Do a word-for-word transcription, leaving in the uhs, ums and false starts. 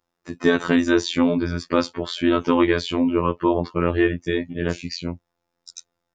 des théâtralisations, des espaces poursuits, l'interrogation du rapport entre la réalité et la fiction.